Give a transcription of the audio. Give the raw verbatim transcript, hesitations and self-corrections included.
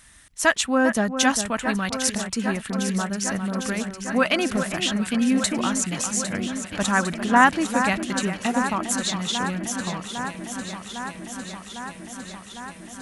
Such words are just what we might expect to hear from you, mother, said Mowbray. Were any profession from you to us necessary, but I would gladly forget that you have ever thought such an assurance taught.